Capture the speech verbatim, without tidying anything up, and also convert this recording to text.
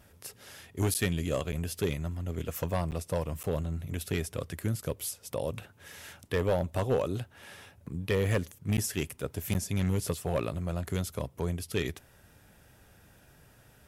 osynliggöra industrin när man då ville förvandla staden från en industristad till kunskapsstad. Det var en paroll. Det är helt missriktat. Det finns ingen motsatsförhållande mellan kunskap och industri.